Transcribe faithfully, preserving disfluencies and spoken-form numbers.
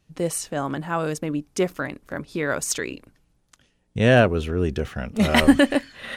this film and how it was maybe different from Hero Street. Yeah, it was really different. Um,